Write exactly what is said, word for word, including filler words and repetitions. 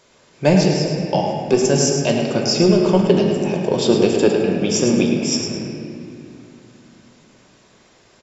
Measures of business and consumer confidence have also lifted in recent weeks.